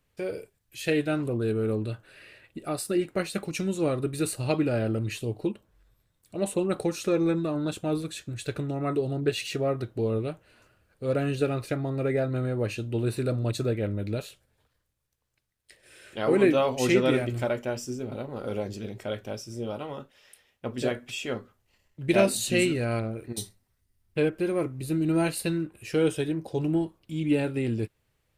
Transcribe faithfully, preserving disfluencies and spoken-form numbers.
Şeyden dolayı böyle oldu. Aslında ilk başta koçumuz vardı. Bize saha bile ayarlamıştı okul. Ama sonra koçla aralarında anlaşmazlık çıkmış. Takım normalde on on beş kişi vardık bu arada. Öğrenciler antrenmanlara gelmemeye başladı. Dolayısıyla maçı da gelmediler. Ya Öyle burada şeydi hocaların bir yani. karaktersizliği var ama öğrencilerin karaktersizliği var ama Ya yapacak bir şey yok. biraz Yani şey bizim ya Hı. sebepleri var. Bizim üniversitenin şöyle söyleyeyim konumu iyi bir yer değildi.